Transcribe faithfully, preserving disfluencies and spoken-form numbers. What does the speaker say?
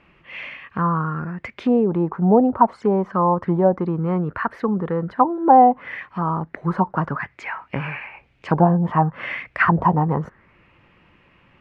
아, 특히 우리 굿모닝 팝스에서 들려드리는 이 팝송들은 정말 어, 보석과도 같죠. 예, 저도 항상 감탄하면서